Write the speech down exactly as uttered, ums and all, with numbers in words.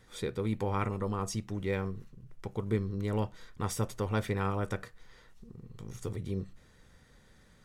světový pohár na domácí půdě. Pokud by mělo nastat tohle finále, tak to vidím